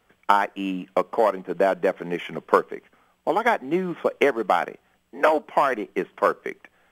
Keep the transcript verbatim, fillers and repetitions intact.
that is according to their definition of perfect. Well, I got news for everybody. No party is perfect.